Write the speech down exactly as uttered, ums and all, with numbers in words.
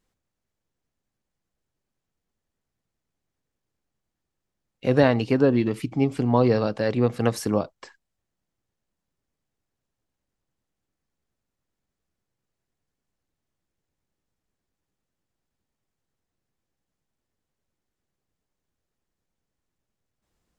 ايه ده؟ يعني كده بيبقى في اتنين في المية بقى تقريبا في نفس الوقت.